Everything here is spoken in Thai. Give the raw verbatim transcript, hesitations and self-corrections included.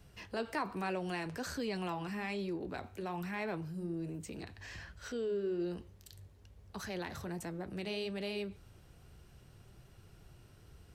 แล้วกลับมาโรงแรมก็คือยังร้องไห้อยู่แบบร้องไห้แบบฮือจริงๆอ่ะคือโอเคหลายคนอาจจะแบบไม่ได้ไม่ได้